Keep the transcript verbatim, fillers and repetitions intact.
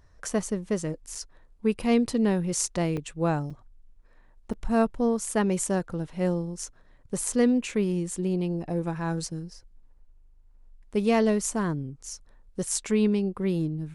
Successive visits, we came to know his stage well. The purple semicircle of hills, the slim trees leaning over houses, the yellow sands, the streaming green of